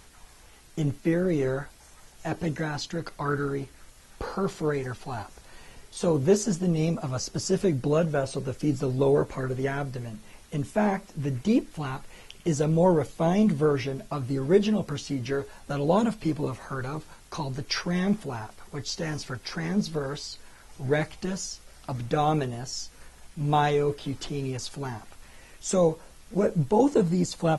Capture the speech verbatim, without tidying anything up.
inferior epigastric artery perforator flap. So this is the name of a specific blood vessel that feeds the lower part of the abdomen. In fact, the DEEP flap is a more refined version of the original procedure that a lot of people have heard of called the TRAM flap, which stands for transverse rectus abdominis myocutaneous flap. So what both of these flaps